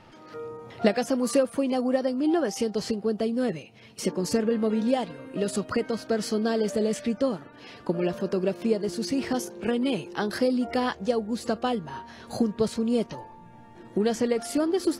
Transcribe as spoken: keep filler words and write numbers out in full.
La Casa Museo fue inaugurada en mil novecientos cincuenta y nueve y se conserva el mobiliario y los objetos personales del escritor, como la fotografía de sus hijas René, Angélica y Augusta Palma, junto a su nieto. Una selección de sus